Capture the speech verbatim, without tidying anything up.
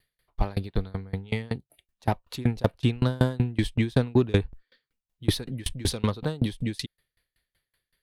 apalagi tuh namanya capcin capcinan, jus-jusan. Gue udah jus jus-jusan maksudnya jus-jus